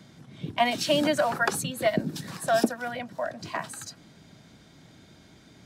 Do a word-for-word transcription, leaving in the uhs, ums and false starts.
and it changes over a season, so it's a really important test.